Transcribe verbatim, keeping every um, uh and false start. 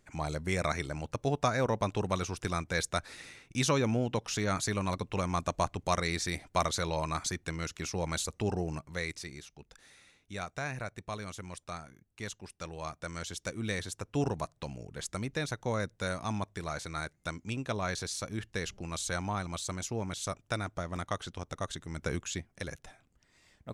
maille vierahille, mutta puhutaan Euroopan turvallisuustilanteesta. Isoja muutoksia silloin alkoi tulemaan, tapahtui Pariisi, Barcelona, sitten myöskin Suomessa Turun veitsi-iskut. Ja tämä herätti paljon semmoista keskustelua tämmöisestä yleisestä turvattomuudesta. Miten sä koet ammattilaisena, että minkälaisessa yhteiskunnassa ja maailmassa me Suomessa tänä päivänä kaksituhattakaksikymmentäyksi eletään? No